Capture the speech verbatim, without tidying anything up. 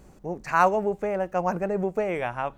เช้าก็บุฟเฟ่แล้วกลางวันก็ได้บุฟเฟ่อะครับ